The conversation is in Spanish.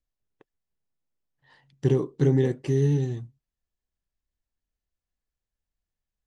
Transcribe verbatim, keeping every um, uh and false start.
Pero, pero mira que,